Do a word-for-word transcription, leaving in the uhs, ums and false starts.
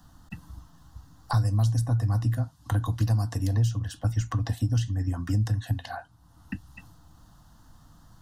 Además de esta temática, recopila materiales sobre espacios protegidos y medio ambiente en general.